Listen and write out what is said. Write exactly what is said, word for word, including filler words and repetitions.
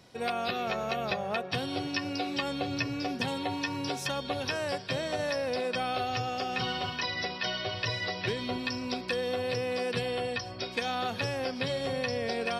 तन मन धन सब है तेरा, बिन तेरे क्या है मेरा।